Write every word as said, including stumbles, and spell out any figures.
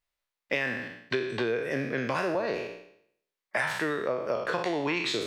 And, the, the, and, and by the way, after a, a couple of weeks of